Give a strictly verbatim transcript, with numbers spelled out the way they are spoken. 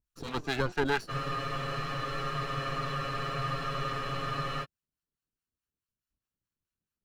Se você já selecionou.